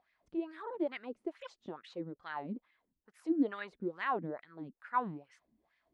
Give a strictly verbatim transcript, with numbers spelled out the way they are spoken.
asking how did it make the fish jump, she replied. But soon the noise grew louder and like cries.